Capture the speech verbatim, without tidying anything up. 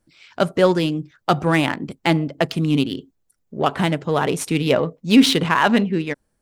of building a brand and a community, what kind of Pilates studio you should have and who you're